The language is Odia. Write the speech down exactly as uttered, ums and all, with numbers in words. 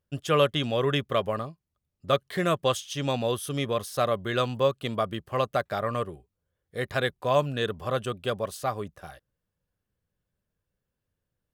ଅଞ୍ଚଳଟି ମରୁଡ଼ି ପ୍ରବଣ, ଦକ୍ଷିଣ-ପଶ୍ଚିମ ମୌସୁମୀ ବର୍ଷାର ବିଳମ୍ବ କିମ୍ବା ବିଫଳତା କାରଣରୁ ଏଠାରେ କମ୍ ନିର୍ଭରଯୋଗ୍ୟ ବର୍ଷା ହୋଇଥାଏ ।